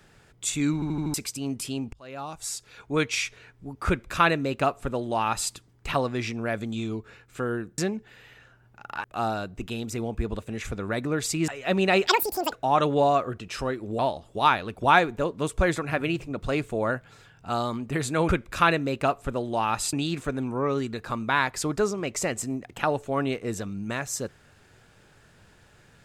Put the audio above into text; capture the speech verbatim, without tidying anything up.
two sixteen-team playoffs, which could kind of make up for the lost television revenue for season. Uh, the games they won't be able to finish for the regular season. I, I mean, I, I don't see teams like Ottawa or Detroit. Well, why? Like, why? Th- those players don't have anything to play for. Um, there's no could kind of make up for the lost need for them really to come back. So it doesn't make sense. And California is a mess. At-